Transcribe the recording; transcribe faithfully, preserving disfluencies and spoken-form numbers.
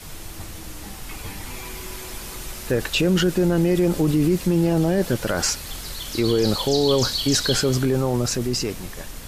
«Так чем же ты намерен удивить меня на этот раз?» И Вейн Хоуэлл искоса взглянул на собеседника.